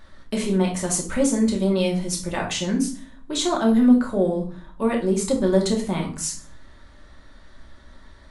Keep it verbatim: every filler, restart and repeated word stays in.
If he makes us a present of any of his productions, we shall owe him a call, or at least a billet of thanks.